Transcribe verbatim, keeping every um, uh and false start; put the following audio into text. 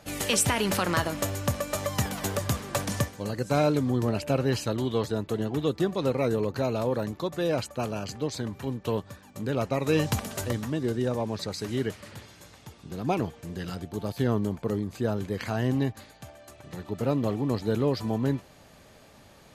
Estar informado. Hola, ¿qué tal? Muy buenas tardes, saludos de Antonio Agudo. Tiempo de radio local ahora en COPE hasta las dos en punto de la tarde. En mediodía vamos a seguir de la mano de la Diputación Provincial de Jaén, recuperando algunos de los momentos